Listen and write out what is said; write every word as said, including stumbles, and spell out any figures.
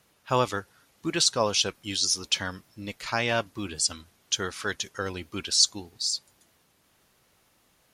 However, Buddhist scholarship uses the term "Nikaya Buddhism" to refer to early Buddhist schools.